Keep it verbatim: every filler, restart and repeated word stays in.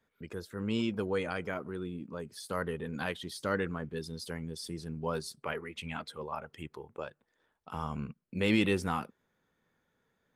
Because for me, the way I got really like started, and I actually started my business during this season, was by reaching out to a lot of people. But um, maybe it is not